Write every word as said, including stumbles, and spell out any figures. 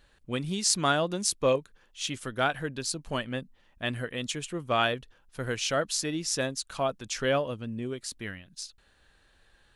When he smiled and spoke, she forgot her disappointment, and her interest revived, for her sharp city sense caught the trail of a new experience.